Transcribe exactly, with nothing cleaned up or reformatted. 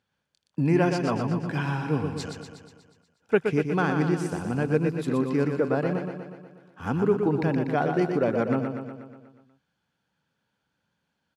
निराश नहुनु गाह्रो हुन्छ र खेतमा हामीले सामना गर्ने चुनौतीहरूका बारेमा हाम्रो कुण्ठा निकाल्दै कुरा गर्न